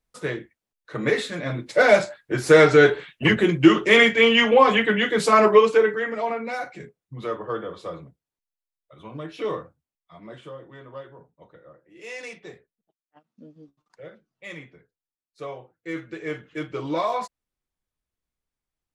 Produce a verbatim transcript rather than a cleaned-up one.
State Commission and the test, it says that you can do anything you want. You can you can sign a real estate agreement on a napkin. Who's ever heard that besides me? I just want to make sure. I'll make sure we're in the right room. Okay, all right. Anything. Mm-hmm. Okay? Anything. So if the if if the law